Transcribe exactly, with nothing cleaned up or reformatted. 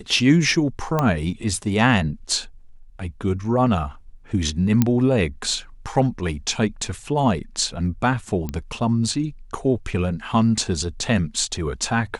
Its usual prey is the ant, a good runner, whose nimble legs promptly take to flight and baffle the clumsy, corpulent hunter's attempts to attack